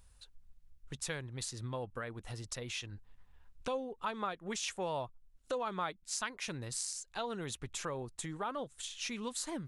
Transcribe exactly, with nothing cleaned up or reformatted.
returned Missus Mowbray with hesitation. Though I might wish for, though I might sanction this, Eleanor is betrothed to Ranulph. She loves him.